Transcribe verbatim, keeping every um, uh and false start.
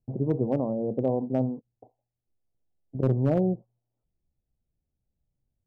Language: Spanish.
tribu que bueno, eh, pero en plan, ¿dormíais